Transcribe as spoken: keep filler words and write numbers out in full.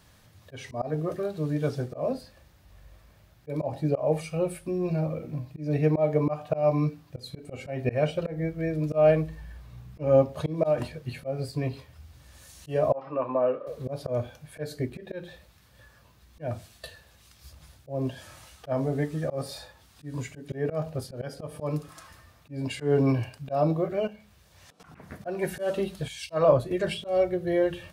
der schmale Gürtel, so sieht das jetzt aus. Wir haben auch diese Aufschriften, die sie hier mal gemacht haben. Das wird wahrscheinlich der Hersteller gewesen sein. Äh, prima, ich, ich weiß es nicht. Hier auch nochmal wasserfest gekittet. Ja. Und da haben wir wirklich aus diesem Stück Leder, das ist der Rest davon, diesen schönen Damengürtel angefertigt. Das Schnalle aus Edelstahl gewählt.